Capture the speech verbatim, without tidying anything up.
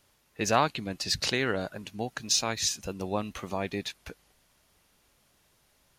His argument is clearer and more concise than the one provided p